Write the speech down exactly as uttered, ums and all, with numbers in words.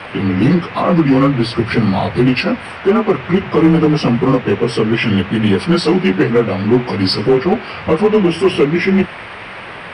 તેની લિંક આ વિડીયોના ડિસ્ક્રિપ્શનમાં આપેલી છે, તેના પર ક્લિક કરીને તમે સંપૂર્ણ પેપર સોલ્યુશનની પીડીએફ ને સૌથી પહેલા ડાઉનલોડ કરી શકો છો, અથવા તો દોસ્તો સોલ્યુશનની